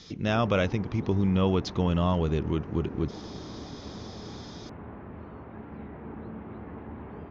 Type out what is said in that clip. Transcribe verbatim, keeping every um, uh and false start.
now, but I think people who know what's going on with it would would would